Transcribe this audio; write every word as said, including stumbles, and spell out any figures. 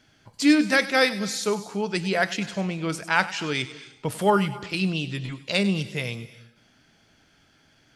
Dude, that guy was so cool that he actually told me, he goes, actually, before you pay me to do anything,